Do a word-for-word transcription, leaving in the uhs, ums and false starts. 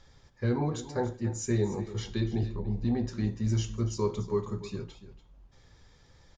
Helmut tankt die zehn und versteht nicht, warum Dimitri diese Spritsorte boykottiert.